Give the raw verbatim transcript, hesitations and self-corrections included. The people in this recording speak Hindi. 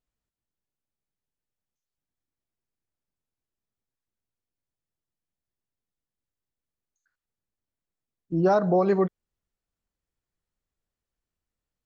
यार बॉलीवुड